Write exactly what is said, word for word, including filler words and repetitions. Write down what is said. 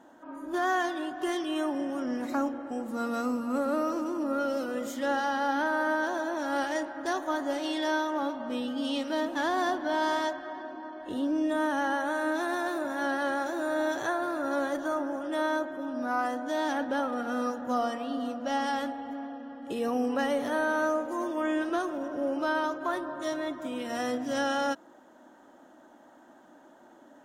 ذلك اليوم الحق فمن شاء اتخذ إلى ربه مآبا إنا أنذرناكم عذابا قريبا يوم ينظر المرء ما قدمت يداه